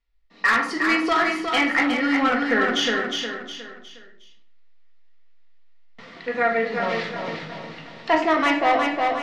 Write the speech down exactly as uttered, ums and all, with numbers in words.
acid reflux, and I really want to purge. That's not my fault.